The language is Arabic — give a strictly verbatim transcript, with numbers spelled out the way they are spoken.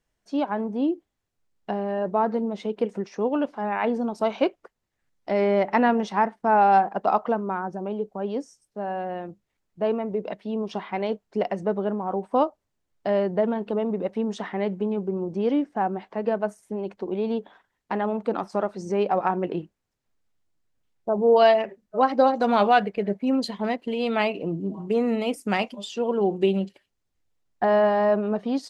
عندي آه بعض المشاكل في الشغل، فعايزة نصايحك. آه أنا مش عارفة أتأقلم مع زمايلي كويس. آه دايما بيبقى فيه مشاحنات لأسباب غير معروفة. آه دايما كمان بيبقى فيه مشاحنات بيني وبين مديري، فمحتاجة بس إنك تقوليلي أنا ممكن أتصرف إزاي أو أعمل إيه. طب هو واحدة واحدة مع بعض كده، في مشاحنات ليه معاك بين الناس معاكي في الشغل وبينك؟ آه مفيش